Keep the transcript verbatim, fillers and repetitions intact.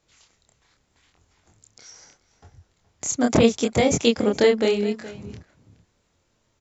смотреть китайский крутой боевик